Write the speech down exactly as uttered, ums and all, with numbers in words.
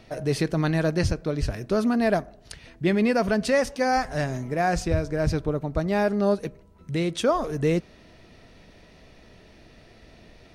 de cierta manera desactualizada. De todas maneras, bienvenida Francesca, eh, gracias, gracias por acompañarnos. De hecho, de